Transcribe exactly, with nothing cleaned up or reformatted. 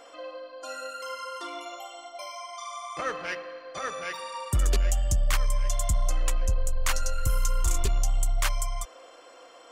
Perfect, perfect, perfect, perfect, perfect.